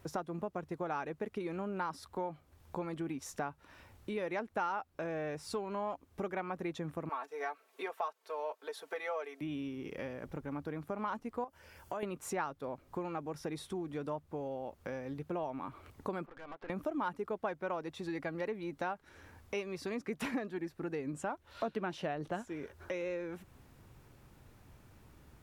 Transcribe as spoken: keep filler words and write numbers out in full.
è stato un po' particolare perché io non nasco come giurista. Io in realtà eh, sono programmatrice informatica. Io ho fatto le superiori di eh, programmatore informatico, ho iniziato con una borsa di studio dopo eh, il diploma come programmatore informatico, poi però ho deciso di cambiare vita e mi sono iscritta in giurisprudenza. Ottima scelta. Sì. E